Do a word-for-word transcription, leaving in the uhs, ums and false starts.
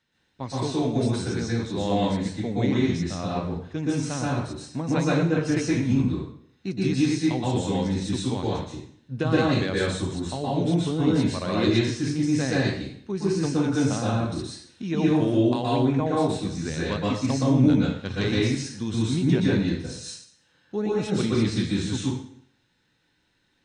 Passou com os trezentos homens que com ele estavam, cansados, mas ainda perseguindo, e disse aos homens de Sucote: Dai, peço-vos, alguns pães para estes que me seguem, pois estão cansados, e eu vou ao encalço de Zeba e Salmuna, reis dos Midianitas. Porém os príncipes de Sucote